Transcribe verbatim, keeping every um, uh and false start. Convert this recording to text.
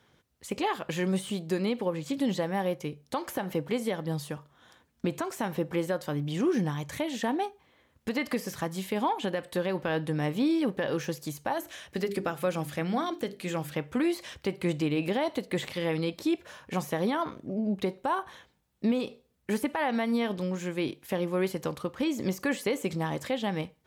C'est clair, je me suis donné pour objectif de ne jamais arrêter. Tant que ça me fait plaisir, bien sûr. Mais tant que ça me fait plaisir de faire des bijoux, je n'arrêterai jamais. Peut-être que ce sera différent, j'adapterai aux périodes de ma vie, aux, péri- aux choses qui se passent. Peut-être que parfois j'en ferai moins, peut-être que j'en ferai plus, peut-être que je déléguerai, peut-être que je créerai une équipe, j'en sais rien, ou peut-être pas. Mais je sais pas la manière dont je vais faire évoluer cette entreprise, mais ce que je sais, c'est que je n'arrêterai jamais.